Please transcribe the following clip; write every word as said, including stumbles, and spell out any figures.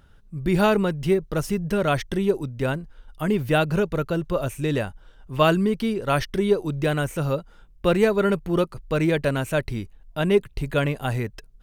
बिहारमध्ये प्रसिद्ध राष्ट्रीय उद्यान आणि व्याघ्र प्रकल्प असलेल्या वाल्मिकी राष्ट्रीय उद्यानासह पर्यावरणपूरक पर्यटनासाठी अनेक ठिकाणे आहेत.